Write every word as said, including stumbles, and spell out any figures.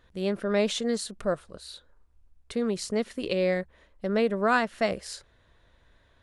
The information is superfluous. Toomey sniffed the air and made a wry face.